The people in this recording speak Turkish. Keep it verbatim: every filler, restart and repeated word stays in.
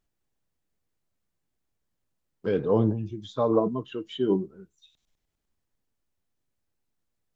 Evet, on gün çünkü sallanmak çok şey olur. Evet.